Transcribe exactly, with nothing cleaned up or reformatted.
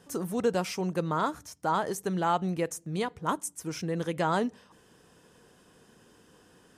Wurde das schon gemacht. Da ist im Laden jetzt mehr Platz zwischen den Regalen.